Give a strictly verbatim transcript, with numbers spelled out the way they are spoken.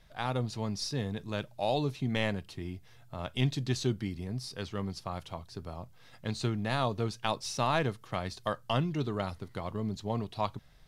Adam's one sin, it led all of humanity uh, into disobedience, as Romans five talks about. And so now those outside of Christ are under the wrath of God. Romans one will talk about